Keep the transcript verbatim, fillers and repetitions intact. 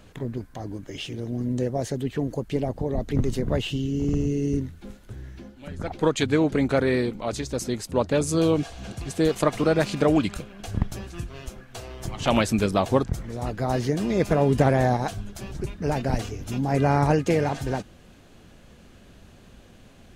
produc pagube și undeva să duce un copil acolo, aprinde ceva și... Mai exact, procedeul prin care acestea se exploatează este fracturarea hidraulică. Așa mai sunteți de acord? La gaze nu e fraudarea la gaze, numai la alte, la, la